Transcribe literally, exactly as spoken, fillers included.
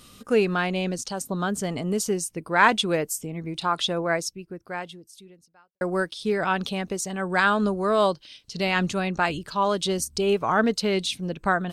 My name is Tesla Munson, and this is The Graduates, the interview talk show where I speak with graduate students about their work here on campus and around the world. Today, I'm joined by ecologist Dave Armitage from the Department